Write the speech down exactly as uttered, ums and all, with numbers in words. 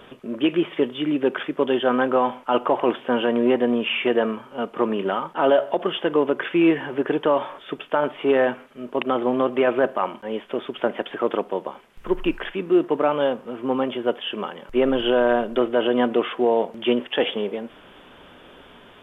Biegli stwierdzili we krwi podejrzanego alkohol w stężeniu jeden przecinek siedem promila, ale oprócz tego we krwi wykryto substancję pod nazwą nordiazepam. Jest to substancja psychotropowa. Próbki krwi były pobrane w momencie zatrzymania. Wiemy, że do zdarzenia doszło dzień wcześniej, więc